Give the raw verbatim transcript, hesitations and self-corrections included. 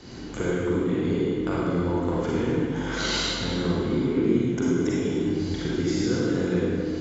very good at it. I'll be more confident and I'll be ready to take in criticism and learn.